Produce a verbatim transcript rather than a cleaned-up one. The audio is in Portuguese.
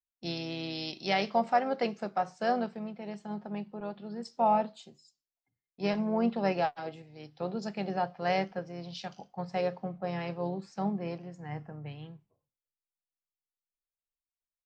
E e aí conforme o tempo foi passando, eu fui me interessando também por outros esportes. E é muito legal de ver todos aqueles atletas e a gente já co consegue acompanhar a evolução deles, né, também.